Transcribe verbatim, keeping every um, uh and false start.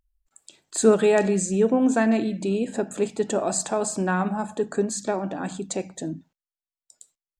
Zur Realisierung seiner Idee verpflichtete Osthaus namhafte Künstler und Architekten.